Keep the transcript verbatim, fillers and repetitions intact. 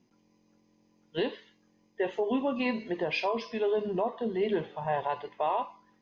Riff, der vorübergehend mit der Schauspielerin Lotte Ledl verheiratet war.